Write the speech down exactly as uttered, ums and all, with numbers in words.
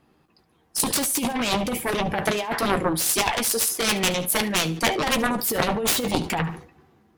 Successivamente fu rimpatriato in Russia e sostenne inizialmente la rivoluzione bolscevica.